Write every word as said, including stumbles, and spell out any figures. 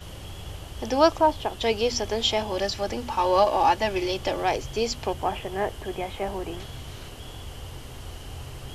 A dual-class structure gives certain shareholders voting power or other related rights disproportionate to their shareholding.